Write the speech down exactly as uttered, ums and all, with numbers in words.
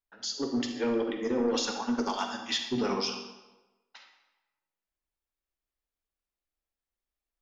La consideren la primera o la segona catalana més poderosa.